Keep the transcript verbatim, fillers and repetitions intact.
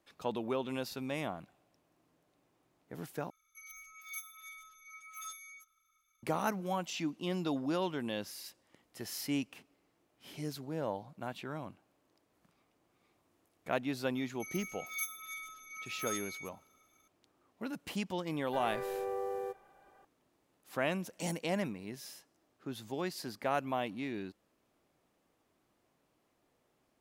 called the Wilderness of Maon. You ever felt? God wants you in the wilderness to seek his will, not your own. God uses unusual people to show you his will. What are the people in your life, friends and enemies, whose voices God might use